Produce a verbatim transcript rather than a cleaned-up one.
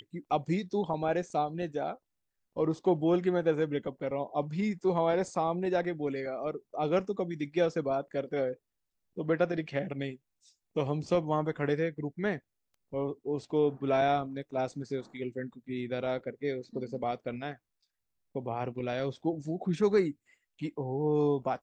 कि अभी तू हमारे सामने जा और उसको बोल कि मैं तेरे से ब्रेकअप कर रहा हूँ, अभी तू हमारे सामने जाके बोलेगा, और अगर तू कभी दिख गया उसे बात करते हुए तो बेटा तेरी खैर नहीं। तो हम सब वहां पे खड़े थे ग्रुप में, और उसको बुलाया हमने क्लास में से, उसकी गर्लफ्रेंड को, कि इधर आ करके उसको जैसे बात करना है। तो बाहर बुलाया उसको, वो खुश हो गई कि ओ बात